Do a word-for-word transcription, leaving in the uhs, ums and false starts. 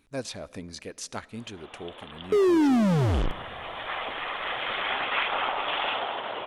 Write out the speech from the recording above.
That's how things get stuck into the talk in a new country.